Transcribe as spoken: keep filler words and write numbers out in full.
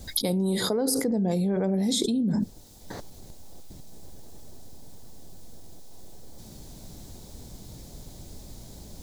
يعني خلاص كده ما هي ملهاش قيمة.